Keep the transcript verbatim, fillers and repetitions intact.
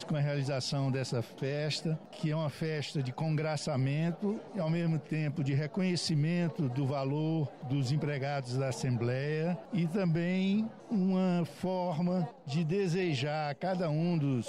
com a realização dessa festa, que é uma festa de congraçamento e ao mesmo tempo de reconhecimento do valor dos empregados da Assembleia e também uma forma de desejar a cada um dos